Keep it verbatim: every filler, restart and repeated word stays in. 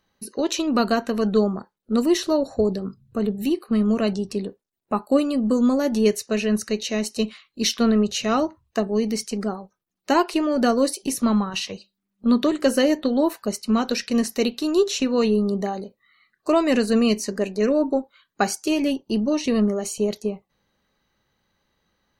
из очень богатого дома, но вышла уходом, по любви к моему родителю. Покойник был молодец по женской части, и что намечал, того и достигал. Так ему удалось и с мамашей. Но только за эту ловкость матушкины старики ничего ей не дали, кроме, разумеется, гардеробу, постелей и божьего милосердия.